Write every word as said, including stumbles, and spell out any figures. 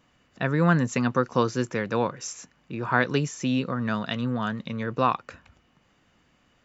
Everyone in Singapore closes their doors. You hardly see or know anyone in your block.